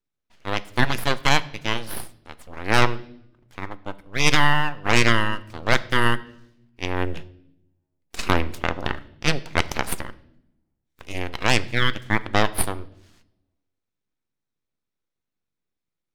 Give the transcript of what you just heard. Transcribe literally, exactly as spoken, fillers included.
I like to do myself that because that's what I am. Comic book reader, writer, collector, and time traveler, and podcaster. And I am here to talk about some